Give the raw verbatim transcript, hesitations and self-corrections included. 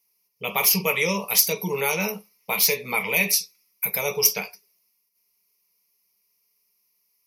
La part superior està coronada per set merlets a cada costat.